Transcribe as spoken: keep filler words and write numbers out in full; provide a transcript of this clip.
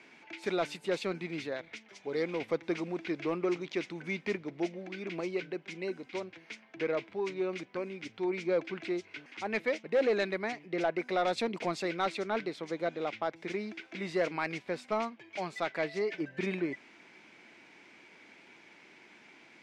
sur la situation du Niger. Boreno fattega mutte dondol gi cetu vitir ga bogu wir mayedda pine ga ton drapeau yang toni gi tori ga kulche. En effet, dès le lendemain de la déclaration du Conseil national de sauvegarde de la patrie, plusieurs manifestants ont saccagé et brûlé